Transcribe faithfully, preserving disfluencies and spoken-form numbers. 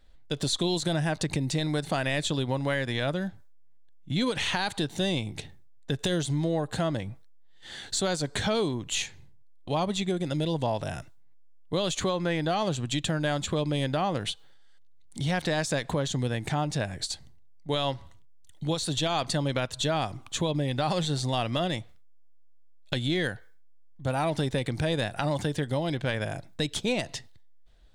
that the school's going to have to contend with financially one way or the other, you would have to think that there's more coming. So as a coach, why would you go get in the middle of all that? Well, it's twelve million dollars. Would you turn down twelve million dollars? You have to ask that question within context. Well, what's the job? Tell me about the job. twelve million dollars is a lot of money a year, but I don't think they can pay that. I don't think they're going to pay that. They can't.